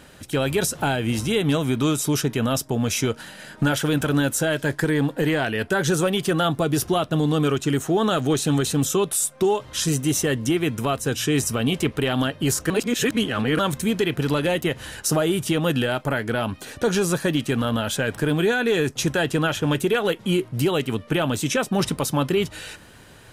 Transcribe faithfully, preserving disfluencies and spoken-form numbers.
килогерц, а везде имел в виду слушайте нас с помощью нашего интернет-сайта Крым Реалии. Также звоните нам по бесплатному номеру телефона восемь восемьсот сто шестьдесят девять двадцать шесть. Звоните прямо из Крыма. И нам в Твиттере предлагайте свои темы для программ. Также заходите на наш сайт Крым Реалии, читайте наши материалы и делайте вот прямо сейчас. Можете посмотреть